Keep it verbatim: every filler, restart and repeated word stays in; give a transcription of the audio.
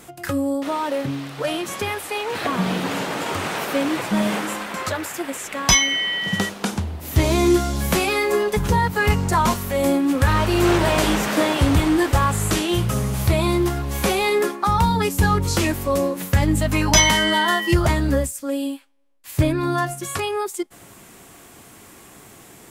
Cool water, waves dancing high. Finn plays, jumps to the sky. Finn, Finn, the clever dolphin, riding waves, playing in the vast sea. Finn, Finn, always so cheerful, friends everywhere love you endlessly. Finn loves to sing, loves to